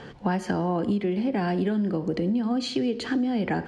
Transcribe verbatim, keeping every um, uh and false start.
와서 일을 해라 이런 거거든요. 시위에 참여해라.